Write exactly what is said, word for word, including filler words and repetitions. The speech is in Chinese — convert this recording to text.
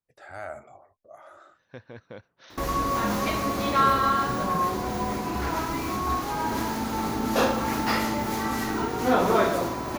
也太老了吧！开司机啦！